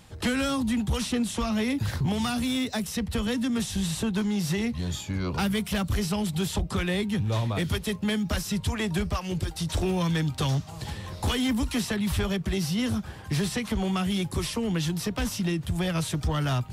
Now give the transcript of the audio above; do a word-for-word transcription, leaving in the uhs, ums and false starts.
Que lors d'une prochaine soirée, mon mari accepterait de me sodomiser. Bien sûr. Avec la présence de son collègue. Normal. Et peut-être même passer tous les deux par mon petit trou en même temps. Croyez-vous que ça lui ferait plaisir? Je sais que mon mari est cochon, mais je ne sais pas s'il est ouvert à ce point-là.